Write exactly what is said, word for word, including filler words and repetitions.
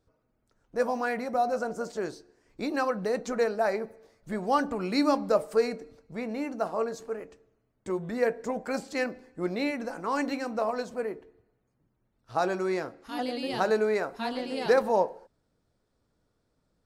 Therefore, my dear brothers and sisters, in our day-to-day life, if we want to live up the faith, we need the Holy Spirit. To be a true Christian, you need the anointing of the Holy Spirit. Hallelujah. Hallelujah. Hallelujah. Hallelujah. Therefore,